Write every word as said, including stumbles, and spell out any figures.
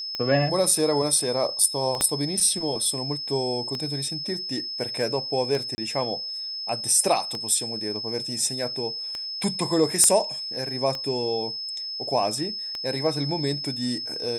Tutto bene? Buonasera, buonasera, sto, sto benissimo, sono molto contento di sentirti perché dopo averti, diciamo, addestrato, possiamo dire, dopo averti insegnato tutto quello che so, è arrivato, o quasi, è arrivato il momento di